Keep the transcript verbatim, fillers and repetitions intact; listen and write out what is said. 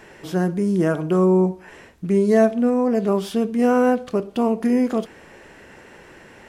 Un billardo, billardo, la danse bien, trottant cul quand...